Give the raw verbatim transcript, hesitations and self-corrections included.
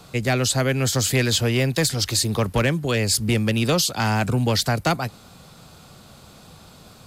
Eh, ya lo saben nuestros fieles oyentes, los que se incorporen, pues bienvenidos a Rumbo Startup.